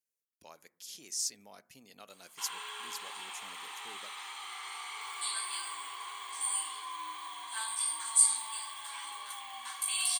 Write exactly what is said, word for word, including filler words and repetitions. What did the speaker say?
by the kiss, in my opinion. I don't know if this is what you were trying to get through, but